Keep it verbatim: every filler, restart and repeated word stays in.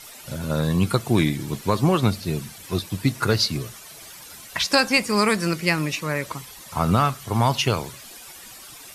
никакой вот возможности поступить красиво. Что ответила Родина пьяному человеку? Она промолчала.